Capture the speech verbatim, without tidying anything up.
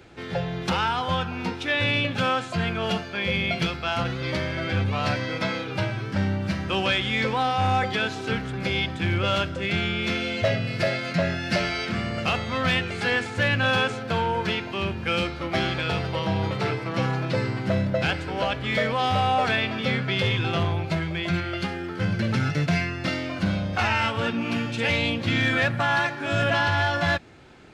I wouldn't change a single thing about you if I could. The way you are just suits me to a T. A princess in a storybook, a queen upon her throne. That's what you are, and you belong to me. I wouldn't change you if I could. I